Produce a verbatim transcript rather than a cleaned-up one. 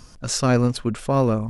A silence would follow.